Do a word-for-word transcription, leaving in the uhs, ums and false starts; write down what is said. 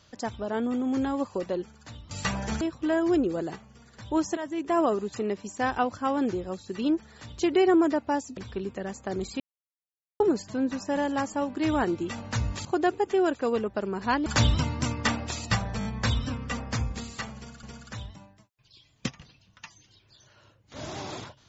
قاچاقبرانو نمونه وښودل. خوله ونیوله. اوس راځي دا واورو چې نفیسه او خاوند یې غوث الدین چې ډېره موده پاس کلي ته راستانه شي کومو ستونزو سره لاس او ګریوان دي، خو د پتې ورکولو پر مهال